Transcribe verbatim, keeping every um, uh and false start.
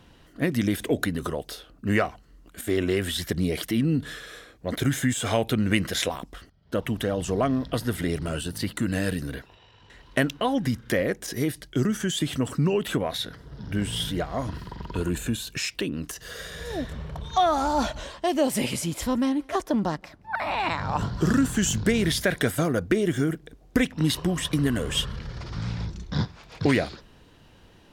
He, die leeft ook in de grot. Nu ja, veel leven zit er niet echt in, want Rufus houdt een winterslaap. Dat doet hij al zo lang als de vleermuizen het zich kunnen herinneren. En al die tijd heeft Rufus zich nog nooit gewassen. Dus ja, Rufus stinkt. Oh, dat is eens iets van mijn kattenbak. Rufus' berensterke vuile berengeur prikt Miss Poes in de neus. O ja,